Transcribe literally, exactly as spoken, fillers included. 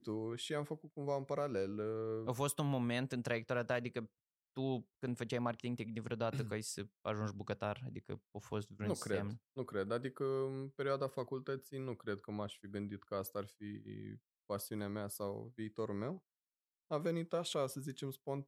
tu și am făcut cumva în paralel. A fost un moment în traiectoria ta, adică tu când făceai marketing te gândi vreodată că ai să ajungi bucătar? Adică a fost vreun nu semn? Cred, nu cred. Adică în perioada facultății nu cred că m-aș fi gândit că asta ar fi pasiunea mea sau viitorul meu. A venit așa, să zicem,